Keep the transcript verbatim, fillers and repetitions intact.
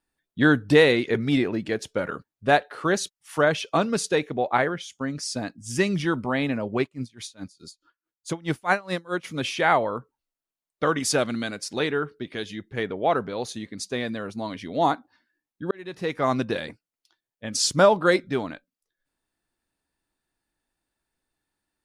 your day immediately gets better. That crisp, fresh, unmistakable Irish Spring scent zings your brain and awakens your senses. So when you finally emerge from the shower thirty-seven minutes later, because you pay the water bill so you can stay in there as long as you want, you're ready to take on the day and smell great doing it.